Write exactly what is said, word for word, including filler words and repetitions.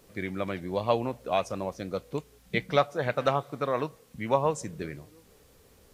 පිරිමි ළමයි විවාහ වුණොත් ආසන්න වශයෙන් ගත්තොත් එක් ලක්ෂ හැට දහසක් විතර අලුත් විවාහ සිද්ධ වෙනවා.